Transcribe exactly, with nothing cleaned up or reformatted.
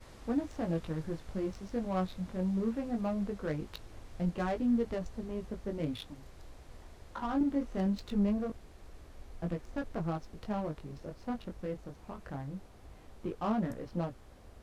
When a senator whose place is in Washington, moving among the great and guiding the destinies of the nation, condescends to mingle and accept the hospitalities of such a place as Hawkeye, the honor is not